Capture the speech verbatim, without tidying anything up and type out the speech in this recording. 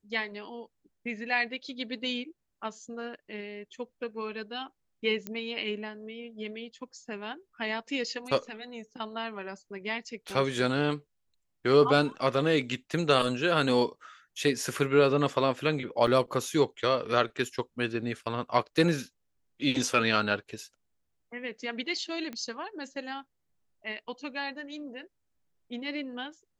Yani o dizilerdeki gibi değil. Aslında e, çok da bu arada gezmeyi, eğlenmeyi, yemeyi çok seven, hayatı yaşamayı Ta- seven insanlar var aslında. Gerçekten tabii seviyorum. canım. Yo, ben Ama Adana'ya gittim daha önce. Hani o şey sıfır bir Adana falan filan gibi alakası yok ya. Herkes çok medeni falan. Akdeniz insanı yani herkes. evet, ya bir de şöyle bir şey var. Mesela e, otogardan indin. İner inmez